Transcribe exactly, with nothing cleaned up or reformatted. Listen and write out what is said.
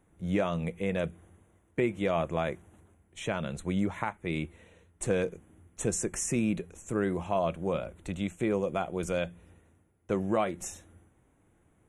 young in a big yard like Shannon's, were you happy to to succeed through hard work? Did you feel that that was a the right